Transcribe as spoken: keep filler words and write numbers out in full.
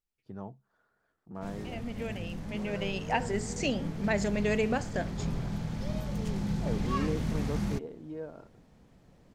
que não, mas... É, melhorei, melhorei. Às vezes sim, mas eu melhorei bastante. É, eu ia recomendar que você ia